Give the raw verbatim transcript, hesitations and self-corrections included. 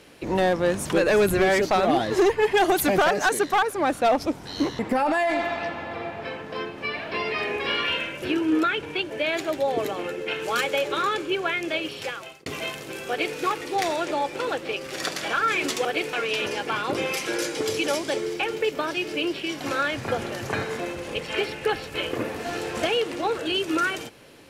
Nervous, but it was very fun. I was surprised. I surprised myself. You coming? You might think there's a war on. Why they argue and they shout. But it's not wars or politics that I'm what it's worrying about. You know that everybody pinches my butter. It's disgusting. They won't leave my